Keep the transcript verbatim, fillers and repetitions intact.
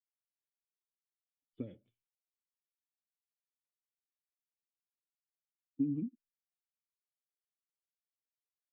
Certo. Uhum.